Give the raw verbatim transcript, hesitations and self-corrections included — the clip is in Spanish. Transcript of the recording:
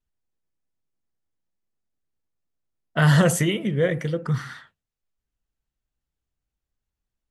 Ah, sí, vea, qué loco.